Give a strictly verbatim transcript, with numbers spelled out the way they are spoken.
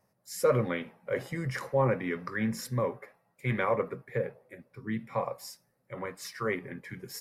Suddenly a huge quantity of green smoke came out of the pit in three puffs and went straight into the